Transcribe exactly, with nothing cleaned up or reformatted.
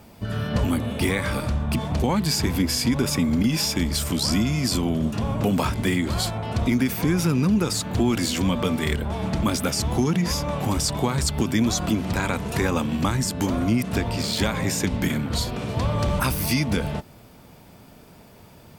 Uma guerra que pode ser vencida sem mísseis, fuzis ou bombardeios, em defesa não das cores de uma bandeira, mas das cores com as quais podemos pintar a tela mais bonita que já recebemos. A vida.